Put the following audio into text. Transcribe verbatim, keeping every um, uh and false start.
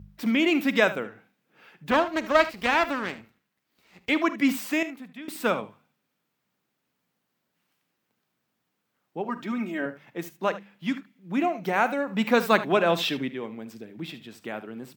to meeting together. Don't neglect gathering. It would be sin to do so. What we're doing here is like, you. we don't gather because like, what else should we do on Wednesday? We should just gather in this